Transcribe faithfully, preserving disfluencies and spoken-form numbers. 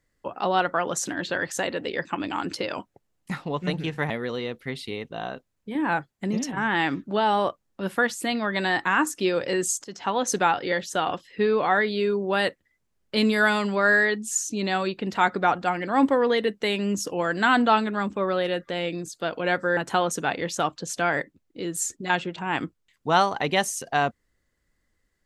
a lot of our listeners are excited that you're coming on too. Well, thank mm-hmm. you for, I really appreciate that. Yeah, anytime. Yeah. Well, the first thing we're going to ask you is to tell us about yourself. Who are you? What, in your own words, you know, you can talk about Danganronpa related things or non-Danganronpa related things, but whatever, tell us about yourself to start is now's your time. Well, I guess uh,